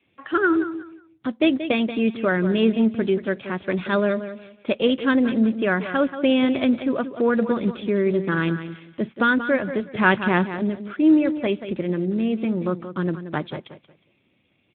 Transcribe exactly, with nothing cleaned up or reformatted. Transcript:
com. A big thank you to our amazing producer, Catherine Heller, to Aton and Missy, our house band, and to Affordable Interior Design, the sponsor of this podcast and the premier place to get an amazing look on a budget.